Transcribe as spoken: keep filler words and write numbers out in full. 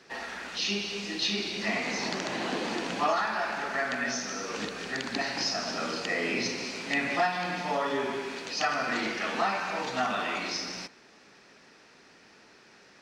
Cheap to cheap things. Well, I like to reminisce a little bit, bring back some of those days, in playing for you some of the delightful melodies